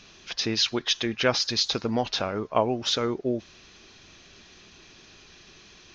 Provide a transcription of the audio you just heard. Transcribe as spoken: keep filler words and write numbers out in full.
activities which do justice to the motto are also all